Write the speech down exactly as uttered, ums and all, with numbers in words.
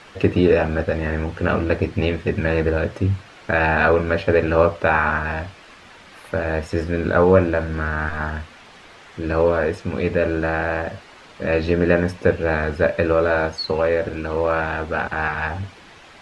كتير عامة، يعني ممكن أقول لك اتنين في دماغي دلوقتي. آه، أول مشهد اللي هو بتاع في السيزون الأول، لما اللي هو اسمه ايه ده، اللي آه، جيمي لانستر آه، زق الولد الصغير اللي هو بقى